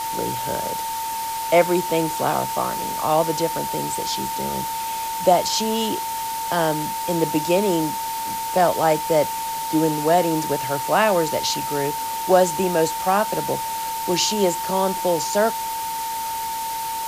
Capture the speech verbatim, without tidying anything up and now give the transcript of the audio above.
livelihood, everything flower farming, all the different things that she's doing, that she, um, in the beginning, felt like that doing weddings with her flowers that she grew was the most profitable. Well, she has gone full circle.